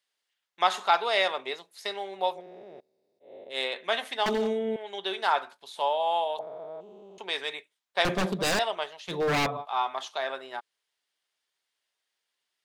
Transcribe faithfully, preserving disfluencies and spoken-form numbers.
machucado ela, mesmo sendo um movimento. É, mas no final não, não deu em nada, tipo, só isso mesmo. Ele caiu perto dela, mas não chegou a, a machucar ela nem nada.